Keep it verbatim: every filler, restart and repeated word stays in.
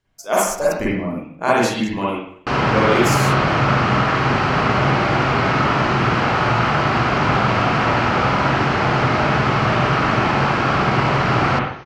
That's that's big money. That is huge money. But it's